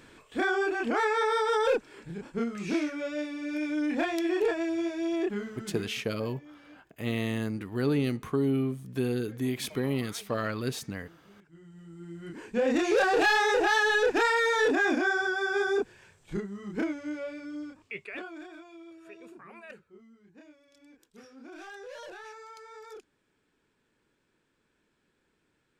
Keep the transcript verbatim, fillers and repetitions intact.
to the show and really improve the the experience for our listener.